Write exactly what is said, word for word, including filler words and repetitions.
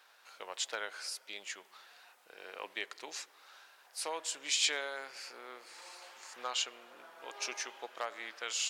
chyba czterech z pięciu obiektów, co oczywiście w naszym odczuciu poprawi też